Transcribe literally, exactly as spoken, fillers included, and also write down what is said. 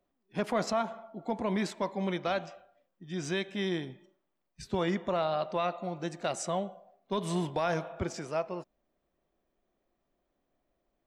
reforçar o compromisso com a comunidade e dizer que estou aí para atuar com dedicação, todos os bairros que precisar, todas